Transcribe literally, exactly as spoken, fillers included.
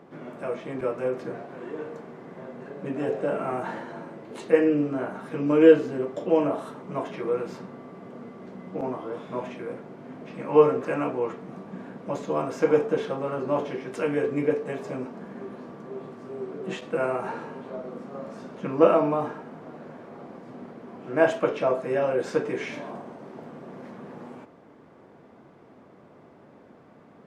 É ushindi adalto. Mediata en khilmagaz qonaq naqshvaras. Qonaq naqshvar. Shin orn tena bosh. Moswan sagatta shabaraz naqshch tsavir nigat nertsen. İşte Cumla ama naš počalka jale satiš.